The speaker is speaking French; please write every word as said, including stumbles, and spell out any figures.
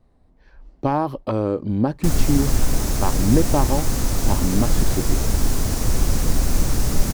par euh, ma culture, par mes parents, par ma société.